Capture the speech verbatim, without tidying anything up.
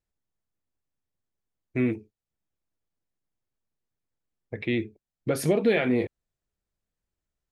مم. اكيد. بس برضو يعني